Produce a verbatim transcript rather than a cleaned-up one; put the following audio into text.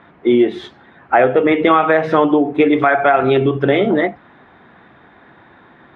Isso. Aí eu também tenho uma versão do que ele vai para a linha do trem, né?